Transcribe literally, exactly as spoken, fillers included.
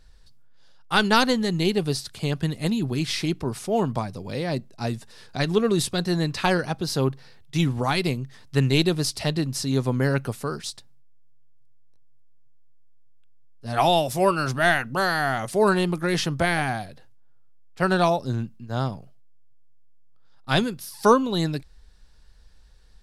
I'm not in the nativist camp in any way, shape, or form, by the way. I, I've I literally spent an entire episode deriding the nativist tendency of America First. That all foreigners bad, blah, foreign immigration bad. Turn it all, and no. I'm firmly in the